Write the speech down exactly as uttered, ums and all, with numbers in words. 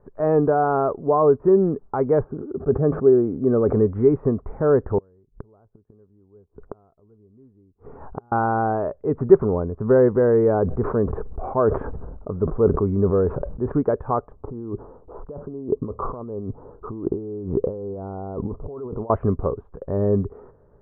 And uh, while it's in, I guess, potentially, you know, like an adjacent territory to last week's interview with uh, Olivia Nuzzi, uh, it's a different one. It's a very, very uh, different part of the political universe. This week I talked to Stephanie McCrummen, who is a uh, reporter with the Washington Post. And